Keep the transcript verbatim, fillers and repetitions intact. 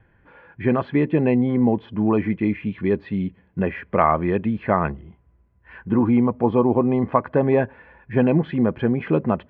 Že na světě není moc důležitějších věcí než právě dýchání. Druhým pozoruhodným faktem je, že nemusíme přemýšlet nad